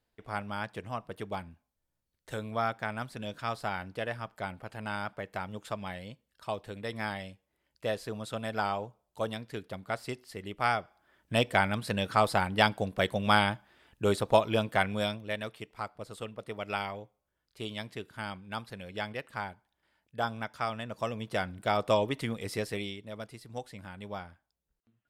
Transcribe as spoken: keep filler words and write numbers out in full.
ที่ผ่านมาจนฮอดปัจจุบันถึงว่าการนำเสนอข่าวสารจะได้รับการพัฒนาไปตามยุคสมัยเข้าถึงได้ง่ายแต่สื่อมวลชนในลาวก็ยังถูกจำกัดสิทธิเสรีภาพในการนำเสนอข่าวสารอย่างคงไปคงมาโดยเฉพาะเรื่องการเมืองและแนวคิดพรรคประชาชนปฏิวัติลาวที่ยังถูกห้ามนำเสนออย่างเด็ดขาดดังนักข่าวในนครหลวงวิจันทร์กล่าวต่อวิทยุเอเชียเสรีในวันที่สิบหกสิงหาคมนี้ว่า